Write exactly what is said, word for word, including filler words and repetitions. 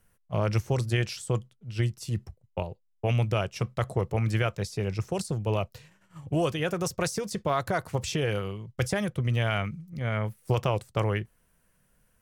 GeForce девять тысяч шестьсот джи ти покупал. По-моему, да, что-то такое. По-моему, девятая серия GeForce'ов была. Вот, и я тогда спросил, типа, а как вообще потянет у меня э, Flatout два?